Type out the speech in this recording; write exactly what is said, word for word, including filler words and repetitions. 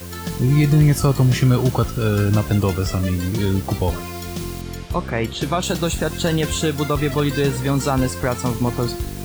Jedynie co, to musimy układ e, napędowy sami e, kupować. Okej, okay. Czy wasze doświadczenie przy budowie bolidu jest związane z pracą w motor